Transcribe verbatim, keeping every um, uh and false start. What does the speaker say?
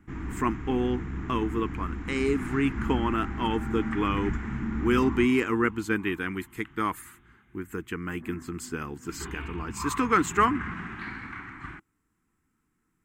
from all over the planet. Every corner of the globe will be represented, and we've kicked off with the Jamaicans themselves, the Scatterlights. They're still going strong.